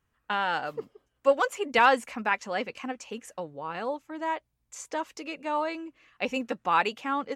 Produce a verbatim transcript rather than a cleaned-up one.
Um, but once he does come back to life, it kind of takes a while for that stuff to get going. I think the body count